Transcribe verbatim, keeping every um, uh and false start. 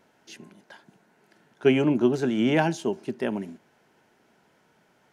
그 이유는 그것을 이해할 수 없기 때문입니다.